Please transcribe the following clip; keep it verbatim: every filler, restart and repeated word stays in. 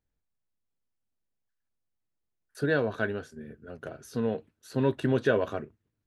それはわかりますね。なんか、その、その気持ちはわかる。